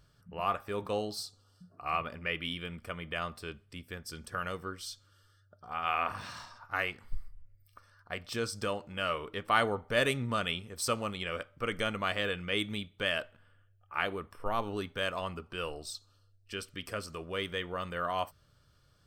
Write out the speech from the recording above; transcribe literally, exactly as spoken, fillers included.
a lot of field goals, um, and maybe even coming down to defense and turnovers. Uh, I I just don't know. If I were betting money, if someone, you know, put a gun to my head and made me bet, I would probably bet on the Bills just because of the way they run their offense.